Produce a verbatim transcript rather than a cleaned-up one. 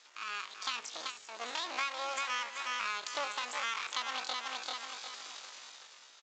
uh, can't speak. So the main values of uh, Q F M's are academic, academic, academic.